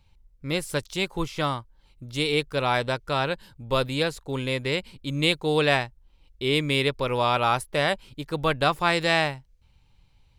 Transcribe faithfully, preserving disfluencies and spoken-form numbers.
में सच्चैं खुश आं जे एह् कराए दा घर बधिया स्कूलें दे इन्ने कोल ऐ। एह् मेरे परोआर आस्तै इक बड्डा फायदा ऐ।